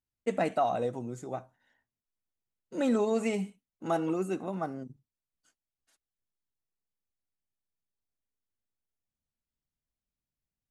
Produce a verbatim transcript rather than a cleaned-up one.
ได้ไปต่อเลยผมรู้สึกว่าไม่รู้สิมันรู้สึกว่ามัน